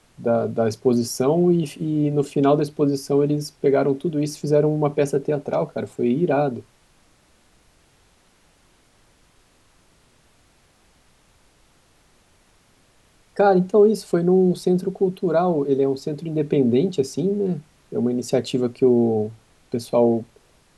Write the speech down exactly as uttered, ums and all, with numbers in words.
da, da exposição e, e no final da exposição eles pegaram tudo isso e fizeram uma peça teatral, cara. Foi irado. Cara, então isso foi num centro cultural. Ele é um centro independente, assim, né? É uma iniciativa que o pessoal